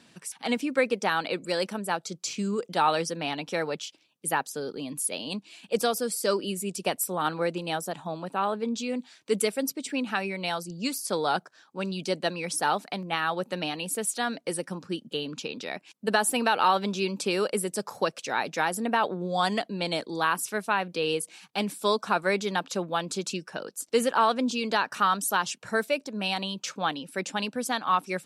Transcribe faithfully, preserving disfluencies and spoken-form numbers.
And if you break it down, it really comes out to two dollars a manicure, which is absolutely insane. It's also so easy to get salon-worthy nails at home with Olive and June. The difference between how your nails used to look when you did them yourself and now with the Mani system is a complete game changer. The best thing about Olive and June, too, is it's a quick dry. Dries in about one minute, lasts for five days, and full coverage in up to one to two coats. Visit olive and june dot com slash perfect mani twenty for twenty percent off your